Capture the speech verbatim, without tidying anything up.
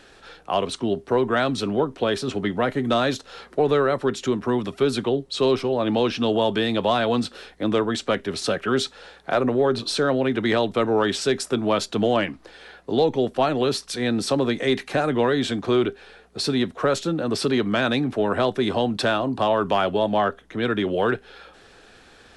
Out-of-school programs and workplaces will be recognized for their efforts to improve the physical, social, and emotional well-being of Iowans in their respective sectors at an awards ceremony to be held February sixth in West Des Moines. The local finalists in some of the eight categories include the City of Creston and the City of Manning for Healthy Hometown, powered by Wellmark Community Award.